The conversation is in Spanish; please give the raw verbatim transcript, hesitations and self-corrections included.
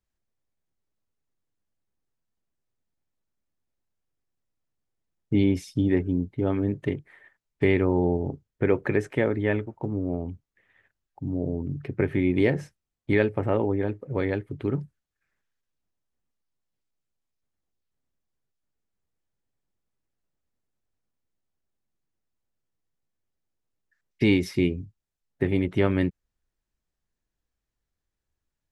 Sí, sí, definitivamente. Pero, pero ¿crees que habría algo como, como que preferirías? ¿Ir al pasado o ir al, o ir al futuro? Sí, sí, definitivamente.